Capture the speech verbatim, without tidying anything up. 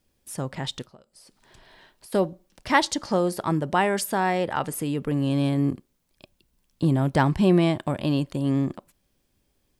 So cash to close. So cash to close on the buyer side, obviously you're bringing in, you know, down payment or anything